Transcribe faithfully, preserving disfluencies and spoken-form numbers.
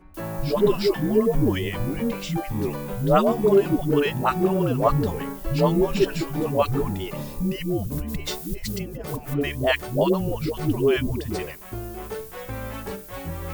শত সংখ্যক ব্রিটিশ বিদ্রোহ ট্রাভাঙ্কোরের উপরে আক্রমণের মাধ্যমে সংঘর্ষের সূত্রপাত ঘটিয়ে টিপু ব্রিটিশ ইস্ট ইন্ডিয়া কোম্পানির এক অদম্য শত্রু হয়ে উঠেছিলেন।